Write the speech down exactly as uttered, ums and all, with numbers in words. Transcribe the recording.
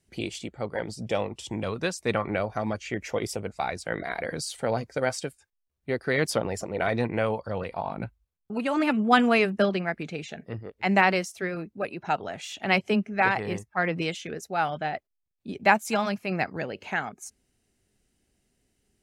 PhD programs don't know this. They don't know how much your choice of advisor matters for like the rest of your career. It's certainly something I didn't know early on. We only have one way of building reputation, mm-hmm. and that is through what you publish. And I think that mm-hmm. is part of the issue as well, that that's the only thing that really counts.